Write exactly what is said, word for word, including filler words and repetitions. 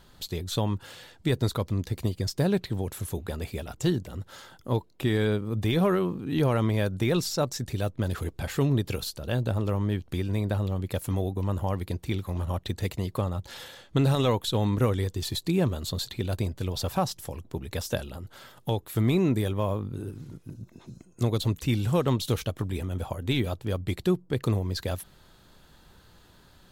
steg som vetenskapen och tekniken ställer till vårt förfogande hela tiden. Och eh, det har att göra med dels att se till att människor är personligt rustade. Det handlar om utbildning, det handlar om vilka förmågor man har, vilken tillgång man har till teknik och annat. Men det handlar också om rörlighet i systemen som ser till att inte låsa fast folk på olika ställen. Och för min del var något som tillhör de största problemen vi har, det är ju att vi har byggt upp ekonomiska